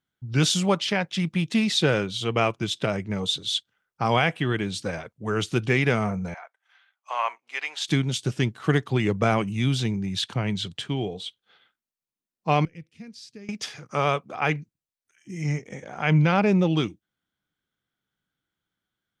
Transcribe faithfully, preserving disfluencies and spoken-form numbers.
This is what ChatGPT says about this diagnosis. How accurate is that? Where's the data on that? Um, getting students to think critically about using these kinds of tools. Um, at Kent State, uh, I, I'm not in the loop.